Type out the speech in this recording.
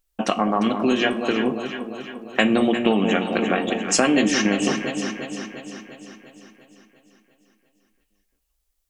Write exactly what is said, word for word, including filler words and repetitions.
anlamlı kılacaktır bu. Hem de mutlu olacaktır bence. Sen ne düşünüyorsun?